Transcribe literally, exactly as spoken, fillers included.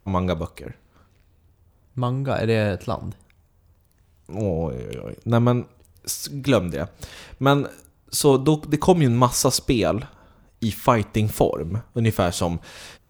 mangaböcker. Manga, är det ett land? Oj, oj, oj. Nej, men glöm det. Men så då, det kom ju en massa spel i fighting-form. Ungefär som